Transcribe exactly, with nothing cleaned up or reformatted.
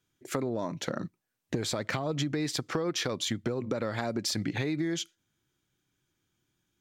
for the long term. Their psychology-based approach helps you build better habits and behaviors